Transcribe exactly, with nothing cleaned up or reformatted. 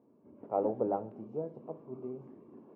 Kalau belang tiga cepat gede.